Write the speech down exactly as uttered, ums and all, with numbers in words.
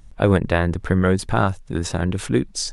I went down the primrose path to the sound of flutes.